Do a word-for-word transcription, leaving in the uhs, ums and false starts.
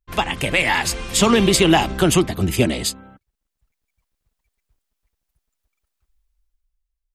Para que veas. Solo en Vision Lab. Consulta condiciones.